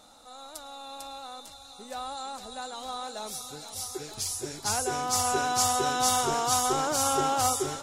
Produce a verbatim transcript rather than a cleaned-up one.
يا أهل العالم ألا